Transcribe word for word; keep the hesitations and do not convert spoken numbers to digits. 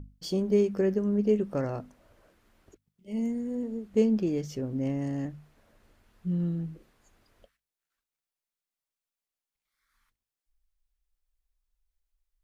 写真でいくらでも見れるから、ねえ、便利ですよね。うん。